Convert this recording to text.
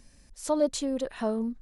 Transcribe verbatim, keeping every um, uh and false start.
Solitude at home.